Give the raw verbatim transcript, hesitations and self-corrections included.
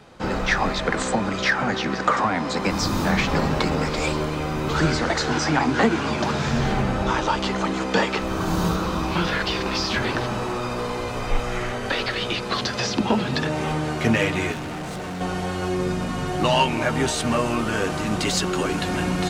No choice but to formally charge you with crimes against national dignity. Please, Your Excellency, I'm begging you. I like it when you beg. Mother, give me strength. Make me equal to this moment. Canadian, long have you smoldered in disappointment.